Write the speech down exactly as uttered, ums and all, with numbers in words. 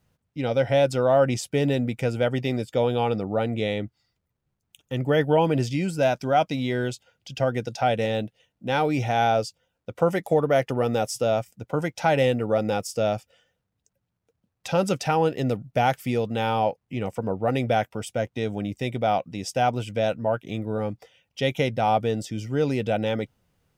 you know, their heads are already spinning because of everything that's going on in the run game. And Greg Roman has used that throughout the years to target the tight end. Now he has the perfect quarterback to run that stuff, the perfect tight end to run that stuff. Tons of talent in the backfield now, you know, from a running back perspective, when you think about the established vet, Mark Ingram, J K. Dobbins, who's really a dynamic